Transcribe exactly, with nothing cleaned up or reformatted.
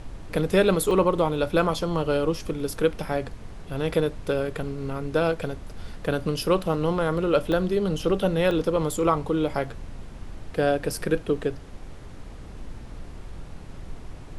كانت هي اللي مسؤولة برضو عن الافلام عشان ما يغيروش في السكريبت حاجة. يعني هي كانت كان عندها كانت كانت من شروطها ان هم يعملوا الافلام دي، من شروطها ان هي اللي تبقى مسؤولة عن كل حاجة ك... كسكريبت وكده.